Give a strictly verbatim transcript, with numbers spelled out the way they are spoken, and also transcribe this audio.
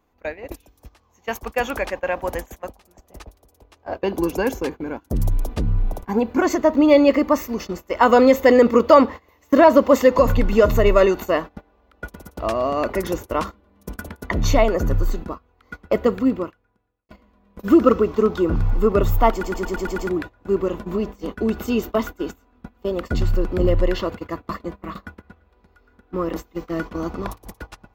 Проверишь? Сейчас покажу, как это работает в совокупности. Опять блуждаешь в своих мирах? Они просят от меня некой послушности, а во мне стальным прутом сразу после ковки бьется революция. А как же страх? Отчаянность — это судьба. Это выбор. Выбор быть другим. Выбор встать и ти-ти-ти-ти-ти-ти. Выбор выйти, уйти и спастись. Феникс чувствует нелепой решетки, как пахнет прах. Мой расплетает полотно.